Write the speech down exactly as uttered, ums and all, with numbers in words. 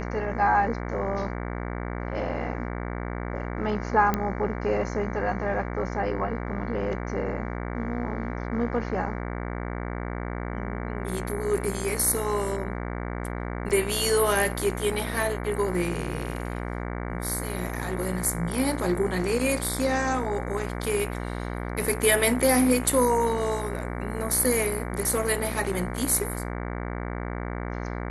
cerebral alto, eh, me inflamo porque soy intolerante a la lactosa, igual como leche, muy, muy porfiado. Y tú, y eso debido a que tienes algo de, no sé, algo de nacimiento, alguna alergia, o, o es que efectivamente has hecho, no sé, desórdenes alimenticios.